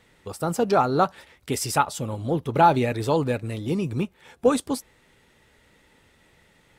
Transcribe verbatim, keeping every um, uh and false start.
la stanza gialla, che si sa sono molto bravi a risolverne gli enigmi, puoi spostare